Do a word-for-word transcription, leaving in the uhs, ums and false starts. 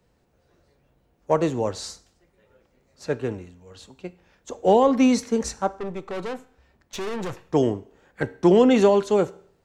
What is worse? Second is worse. Okay. So, all these things happen because of change of tone, and tone is also a